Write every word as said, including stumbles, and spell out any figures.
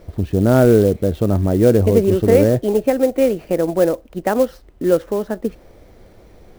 funcional, personas mayores. Es decir, ustedes inicialmente dijeron, bueno, quitamos los fuegos artificiales